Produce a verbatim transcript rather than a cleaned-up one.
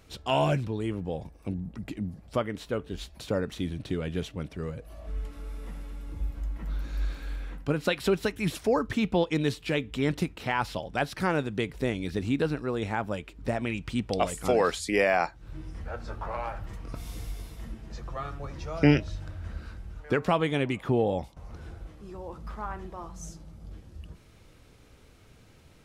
It's unbelievable. I'm fucking stoked to start up season two. I just went through it. But it's like, so it's like these four people in this gigantic castle. That's kind of the big thing, is that he doesn't really have like that many people. A like force, on yeah. That's a crime. It's a crime what he charges. Mm. They're probably going to be cool. You're a crime boss.